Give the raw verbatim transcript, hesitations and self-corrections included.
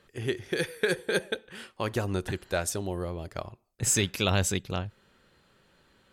Et on regarde notre réputation, mon Rob, encore. C'est clair, c'est clair.